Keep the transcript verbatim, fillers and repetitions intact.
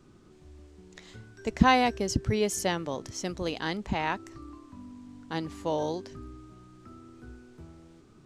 The kayak is pre-assembled. Simply unpack, unfold,